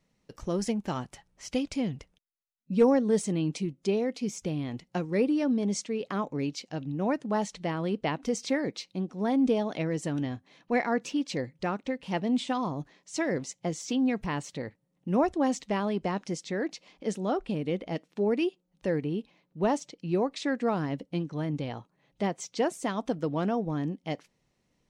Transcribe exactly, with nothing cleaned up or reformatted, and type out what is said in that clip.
Closing thought. Stay tuned. You're listening to Dare to Stand, a radio ministry outreach of Northwest Valley Baptist Church in Glendale, Arizona, where our teacher, Doctor Kevin Schall, serves as senior pastor. Northwest Valley Baptist Church is located at forty thirty West Yorkshire Drive in Glendale. That's just south of the one oh one at